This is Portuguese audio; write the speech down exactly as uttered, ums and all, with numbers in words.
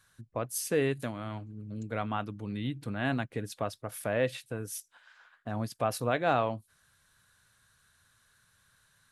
Pode ser, tem um, é um, um gramado bonito, né? Naquele espaço para festas. É um espaço legal.